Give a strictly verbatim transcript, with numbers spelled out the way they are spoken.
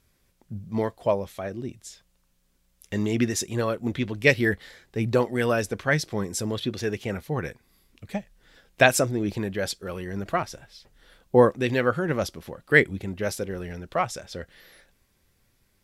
more qualified leads. And maybe this, you know what, when people get here, they don't realize the price point. And so most people say they can't afford it. Okay. That's something we can address earlier in the process. Or they've never heard of us before. Great. We can address that earlier in the process. Or